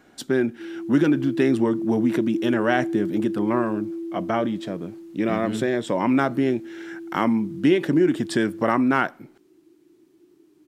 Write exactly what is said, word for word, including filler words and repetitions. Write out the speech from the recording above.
spend, we're going to do things where, where we could be interactive and get to learn about each other. You know mm-hmm. what I'm saying? So I'm not being, I'm being communicative, but I'm not